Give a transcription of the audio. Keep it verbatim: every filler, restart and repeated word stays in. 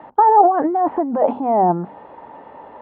I don't want nothing but him.